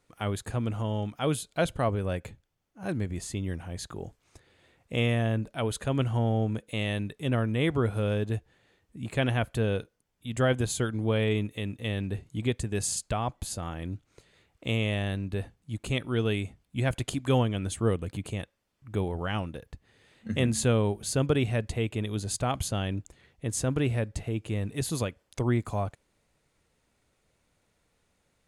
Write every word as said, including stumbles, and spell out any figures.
I was coming home. I was I was probably like, I was maybe a senior in high school. And I was coming home, and in our neighborhood, you kind of have to, you drive this certain way, and, and, and you get to this stop sign, and you can't really, you have to keep going on this road. Like, you can't go around it. Mm-hmm. And so somebody had taken, it was a stop sign, and somebody had taken, this was like three o'clock.